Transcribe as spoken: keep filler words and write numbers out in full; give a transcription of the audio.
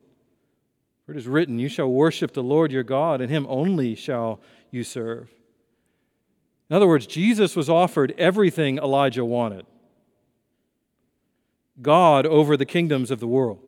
For it is written, you shall worship the Lord your God, and him only shall you serve. In other words, Jesus was offered everything Elijah wanted. God over the kingdoms of the world.